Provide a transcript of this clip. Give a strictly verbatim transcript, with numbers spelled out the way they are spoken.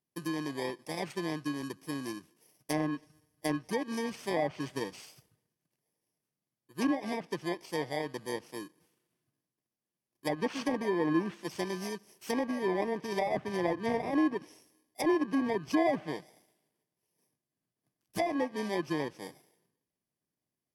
doing the work. God's the one doing the pruning. And, and good news for us is this. We don't have to work so hard to bear fruit. Like, this is going to be a relief for some of you. Some of you are running through life and you're like, man, I need to, I need to be more joyful. God, make me more joyful.